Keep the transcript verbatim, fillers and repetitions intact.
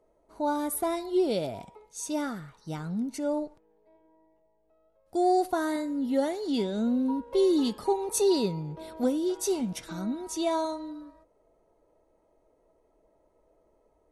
花三月下扬州。孤帆远影碧空尽，唯见长江